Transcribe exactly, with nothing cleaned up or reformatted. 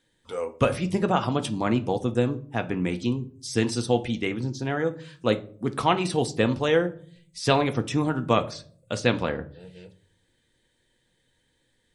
Dope. But if you think about how much money both of them have been making since this whole Pete Davidson scenario, like with Kanye's whole stem player, selling it for two hundred bucks a stem player. Mm-hmm.